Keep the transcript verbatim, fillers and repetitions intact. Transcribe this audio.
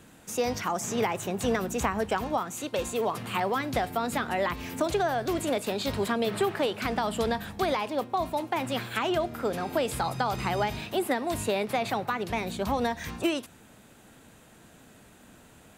先朝西来前进，那么接下来会转往西北西往台湾的方向而来。从这个路径的前视图上面就可以看到说呢，未来这个暴风半径还有可能会扫到台湾。因此呢，目前在上午八点半的时候呢，预